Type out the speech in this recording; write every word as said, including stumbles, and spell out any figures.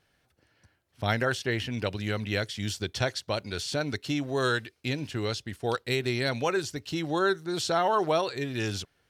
Find our station, W M D X. Use the text button to send the keyword in to us before eight a.m. What is the keyword this hour? Well, it is